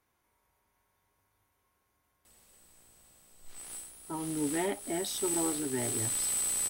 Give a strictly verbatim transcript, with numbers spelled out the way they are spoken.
El novè és sobre les abelles.